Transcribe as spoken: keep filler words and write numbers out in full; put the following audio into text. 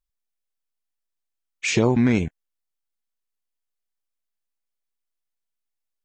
Show me.